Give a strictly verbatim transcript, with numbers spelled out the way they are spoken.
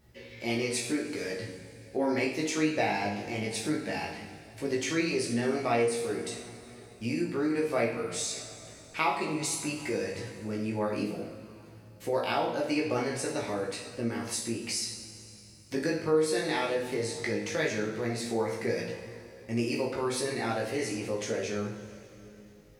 and its fruit good, or make the tree bad, and its fruit bad. For the tree is known by its fruit. You brood of vipers, how can you speak good when you are evil? For out of the abundance of the heart the mouth speaks. The good person out of his good treasure brings forth good, and the evil person out of his evil treasure